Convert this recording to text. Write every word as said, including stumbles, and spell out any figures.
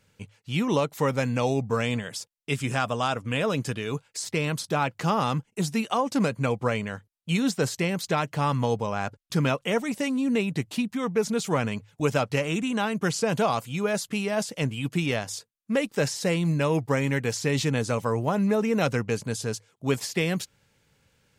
you look for the no-brainers. If you have a lot of mailing to do, Stamps dot com is the ultimate no-brainer. Use the Stamps dot com mobile app to mail everything you need to keep your business running with up to eighty-nine percent off U S P S and U P S. Make the same no-brainer decision as over one million other businesses with Stamps.